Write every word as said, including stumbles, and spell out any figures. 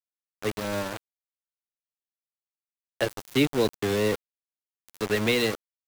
like uh as a sequel to it. So they made it